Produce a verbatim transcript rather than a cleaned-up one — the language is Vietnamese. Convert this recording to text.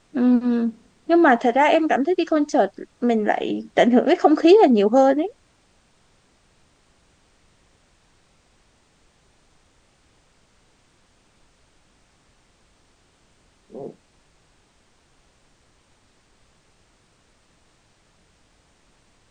Ừm, nhưng mà thật ra em cảm thấy đi concert mình lại tận hưởng cái không khí là nhiều hơn ấy.